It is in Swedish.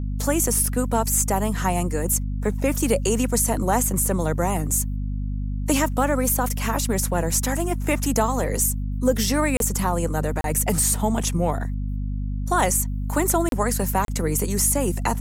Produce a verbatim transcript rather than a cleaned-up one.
Place a scoop-up stunning high-end goods for fifty to eighty percent less than similar brands. They have buttery soft cashmere sweaters starting at fifty dollars, luxurious Italian leather bags, and so much more. Plus, Quince only works with factories that use safe, ethical